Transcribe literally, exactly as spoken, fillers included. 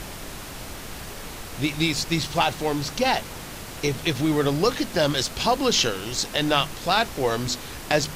the, these these platforms get. If if we were to look at them as publishers and not platforms, as